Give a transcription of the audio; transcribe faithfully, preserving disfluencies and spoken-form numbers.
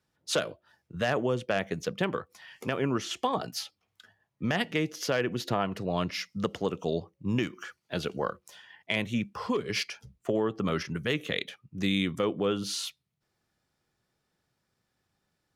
So that was back in September. Now, in response, Matt Gaetz decided it was time to launch the political nuke, as it were, and he pushed for the motion to vacate. The vote was